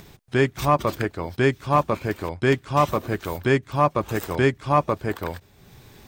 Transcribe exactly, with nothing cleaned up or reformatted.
Big Papa Pickle, Big Papa Pickle, Big Papa Pickle, Big Papa Pickle, Big Papa Pickle.